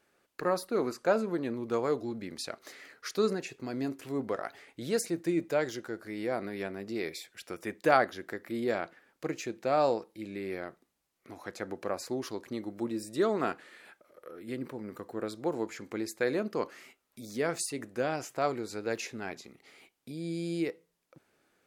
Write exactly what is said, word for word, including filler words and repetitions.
Простое высказывание, ну давай углубимся. Что значит момент выбора? Если ты так же, как и я, ну я надеюсь, что ты так же, как и я, прочитал или ну, хотя бы прослушал книгу «Будет сделано», я не помню, какой разбор, в общем, полистай ленту, я всегда ставлю задачи на день. И